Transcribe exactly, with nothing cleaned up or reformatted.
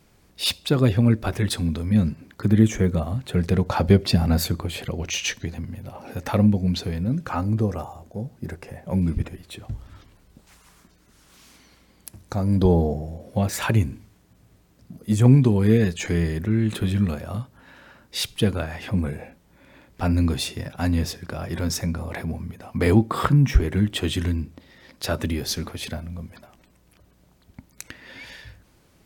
십자가형을 받을 정도면 그들의 죄가 절대로 가볍지 않았을 것이라고 추측이 됩니다. 그래서 다른 복음서에는 강도라고 이렇게 언급이 되어 있죠. 강도와 살인, 이 정도의 죄를 저질러야 십자가형을 받는 것이 아니었을까 이런 생각을 해봅니다. 매우 큰 죄를 저지른 자들이었을 것이라는 겁니다.